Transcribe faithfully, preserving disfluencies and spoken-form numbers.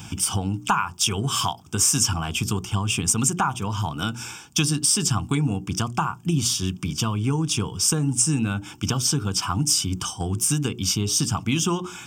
从大九好的市场来去做挑选。什么是大九好呢？就是市场规模比较大、历史比较悠久，甚至呢比较适合长期投资的一些市场。比如说